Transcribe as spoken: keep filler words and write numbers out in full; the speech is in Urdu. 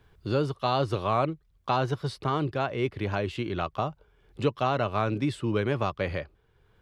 ژزقازغان قازقستان کا ایک رہائشی علاقہ جو قاراغاندی صوبہ میں واقع ہے.